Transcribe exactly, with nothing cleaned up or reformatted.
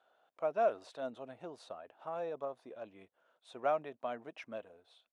Pradelles stands on a hillside high above the Allier, surrounded by rich meadows.